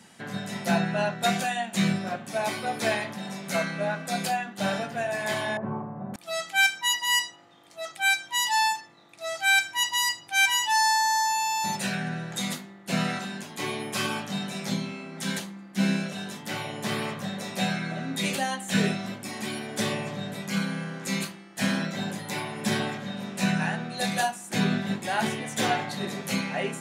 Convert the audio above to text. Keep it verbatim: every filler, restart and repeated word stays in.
Glass, glass, glass,